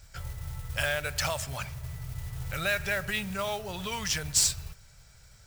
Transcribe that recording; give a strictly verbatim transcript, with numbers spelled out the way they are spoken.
And a tough one. And let there be no illusions.